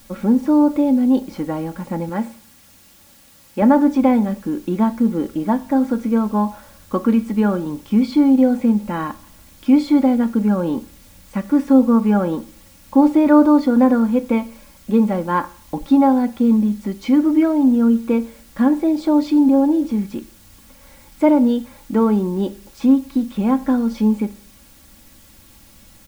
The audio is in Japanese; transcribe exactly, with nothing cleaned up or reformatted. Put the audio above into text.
紛争をテーマに取材を重ねます。山口大学医学部医学科を卒業後、国立病院九州医療センター、九州大学病院、佐久総合病院、厚生労働省などを経て、現在は沖縄県立中部病院において感染症診療に従事。さらに同院に地域ケア科を新設。